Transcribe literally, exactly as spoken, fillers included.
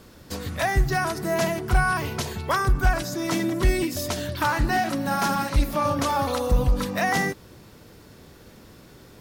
Angels they cry, one person miss, her name na Ifoma.